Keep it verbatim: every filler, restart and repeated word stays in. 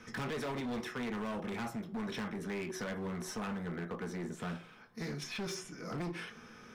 Conte's only won three in a row, but he hasn't won the Champions League, so everyone's slamming him in a couple of seasons' time. It's just, I mean,